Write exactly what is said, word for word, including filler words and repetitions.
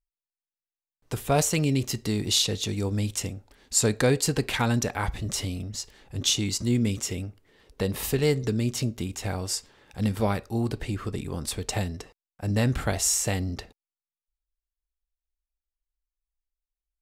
The first thing you need to do is schedule your meeting. So go to the calendar app in Teams and choose new meeting, then fill in the meeting details and invite all the people that you want to attend, and then press send.